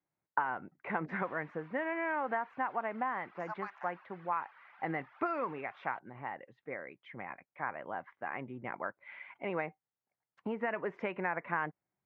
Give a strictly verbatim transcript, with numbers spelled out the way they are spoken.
um, comes over and says, no, no, no, no, that's not what I meant. I just like to watch. And then, boom, he got shot in the head. It was very traumatic. God, I love the I D Network. Anyway, he said it was taken out of context.